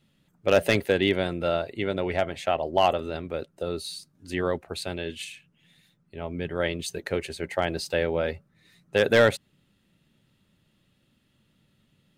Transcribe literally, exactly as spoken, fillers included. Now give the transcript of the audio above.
But I think that even the even though we haven't shot a lot of them, but those zero percentage, you know, mid range that coaches are trying to stay away, there there are.